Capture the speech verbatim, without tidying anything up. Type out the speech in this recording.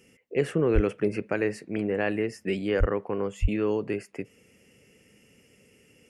Es uno de los principales minerales de hierro conocido desde